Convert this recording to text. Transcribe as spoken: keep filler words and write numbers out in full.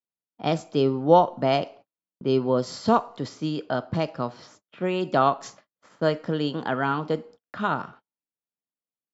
as they walked back they were shocked to see a pack of stray dogs circling around the car